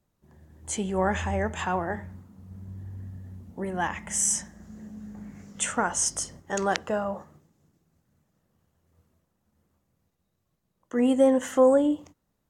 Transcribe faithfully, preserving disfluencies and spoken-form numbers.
to your higher power. Relax, trust, and let go. Breathe in fully